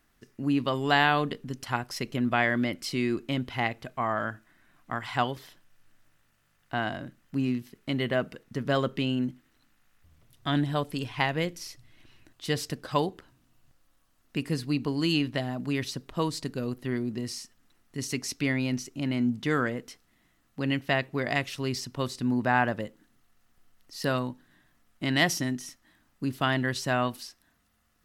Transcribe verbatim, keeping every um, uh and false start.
we've allowed the toxic environment to impact our our health. Uh, we've ended up developing unhealthy habits just to cope, because we believe that we are supposed to go through this this experience and endure it, when in fact we're actually supposed to move out of it. So, in essence, we find ourselves